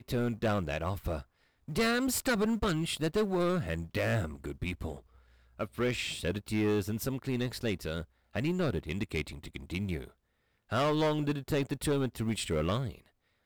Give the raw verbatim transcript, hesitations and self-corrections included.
turned down that offer. Damn stubborn bunch that they were, and damn good people. A fresh set of tears and some Kleenex later, and he nodded, indicating to continue. How long did it take the Termit to reach their line?